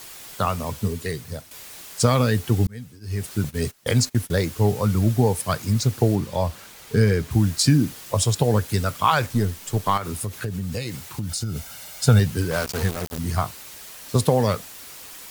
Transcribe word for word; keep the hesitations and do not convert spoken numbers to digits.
Der er nok noget galt her. Så er der et dokument vedhæftet med danske flag på og logoer fra Interpol og øh, politiet, og så står der Generaldirektoratet for Kriminalpolitiet. Sådan et ved jeg altså heller ikke, vi har. Så står der